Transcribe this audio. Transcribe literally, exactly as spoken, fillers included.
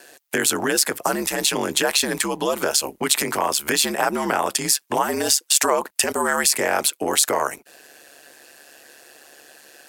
There's a risk of unintentional injection into a blood vessel, which can cause vision abnormalities, blindness, stroke, temporary scabs, or scarring.